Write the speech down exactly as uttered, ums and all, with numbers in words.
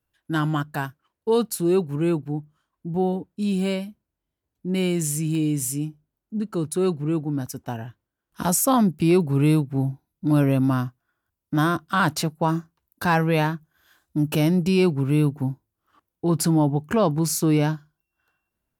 na maka otu egwuregwu bụ ihe na-ezighi ezi dịka otu egwuregwu metụtara. Asọmpi egwuregwu nwere ma na-achịkwa karịa nke ndị egwuregwu, otu maọbụ klọb so ya